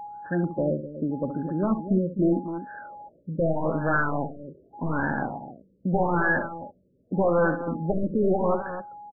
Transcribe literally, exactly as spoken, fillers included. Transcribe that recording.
printed to the B D S movement, there was uh, there, there was volunteer work